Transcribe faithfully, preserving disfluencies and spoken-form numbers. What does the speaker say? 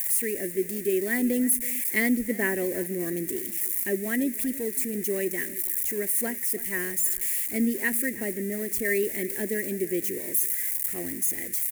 history of the D-Day landings and the Battle of Normandy. I wanted people to enjoy them, to reflect the past and the effort by the military and other individuals, Collins said.